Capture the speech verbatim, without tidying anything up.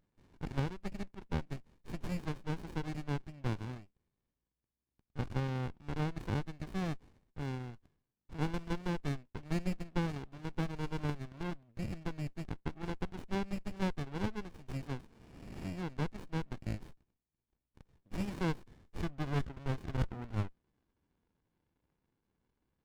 Siguro pinag-importante, si Jesus na sa sarili nating buhay. At uh, marami sa atin kasi, uh, alam lang natin, pag may meeting tayo, mga tayo na nanalangin, Lord, be in the meeting. At pag wala tapos na meeting natin, wala na si Jesus. Yun, that is not the case. Jesus should be recognized in our own heart.